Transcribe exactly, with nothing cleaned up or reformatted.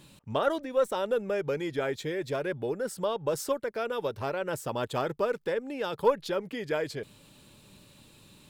મારો દિવસ આનંદમય બની જાય છે જ્યારે બોનસમાં બસો ટકાના વધારાના સમાચાર પર તેમની આંખો ચમકી જાય છે.